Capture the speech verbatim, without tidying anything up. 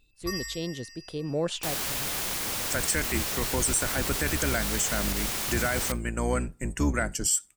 Soon the changes became more striking. Sacheti proposes a hypothetical language family derived from Minoan in two branches.